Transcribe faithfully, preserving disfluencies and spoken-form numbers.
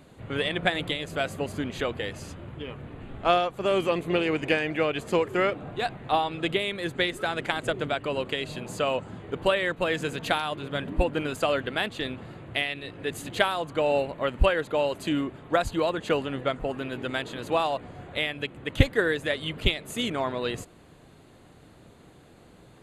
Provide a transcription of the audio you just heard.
For the Independent Games Festival Student Showcase. Yeah. Uh, for those unfamiliar with the game, do you want to just talk through it? Yeah. Um, the game is based on the concept of echolocation. So the player plays as a child who's been pulled into this other dimension, and it's the child's goal, or the player's goal, to rescue other children who've been pulled into the dimension as well. And the, the kicker is that you can't see normally.